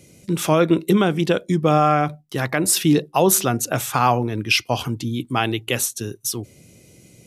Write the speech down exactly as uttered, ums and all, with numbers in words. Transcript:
Folgen immer wieder über ja ganz viel Auslandserfahrungen gesprochen, die meine Gäste so